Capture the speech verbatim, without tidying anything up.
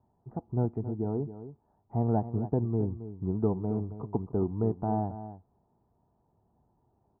Khắp nơi trên thế giới, hàng loạt những tên miền, những domain có cụm từ meta